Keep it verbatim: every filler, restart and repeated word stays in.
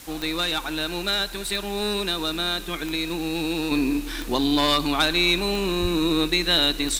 ويعلم ما تسرون وما تعلنون والله عليم بذات الصدور.